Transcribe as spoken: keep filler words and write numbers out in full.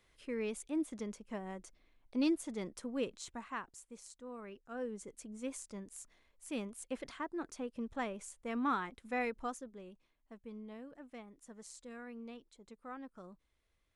curious incident occurred, an incident to which perhaps this story owes its existence, since if it had not taken place, there might, very possibly, have been no events of a stirring nature to chronicle.